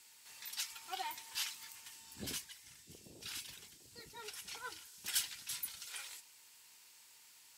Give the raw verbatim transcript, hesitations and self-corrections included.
Vabbè.